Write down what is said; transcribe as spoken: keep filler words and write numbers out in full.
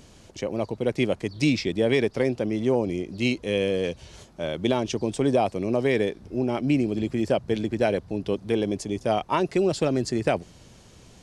cioè una cooperativa che dice di avere trenta milioni di eh, eh, bilancio consolidato, non avere un minimo di liquidità per liquidare appunto delle mensilità, anche una sola mensilità.